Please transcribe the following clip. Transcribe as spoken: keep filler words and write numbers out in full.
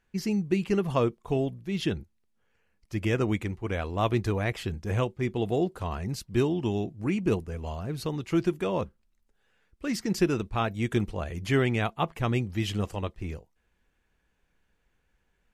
amazing beacon of hope called Vision. Together we can put our love into action to help people of all kinds build or rebuild their lives on the truth of God. Please consider the part you can play during our upcoming Vision-a-thon appeal.